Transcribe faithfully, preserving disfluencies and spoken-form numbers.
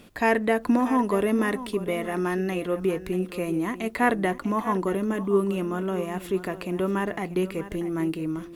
Kar dak mohongore mar Kibera man Nairobi e piny Kenya e kar dak mohongore maduong'ie moloyo e Afrika kendo mar adek e piny mangima.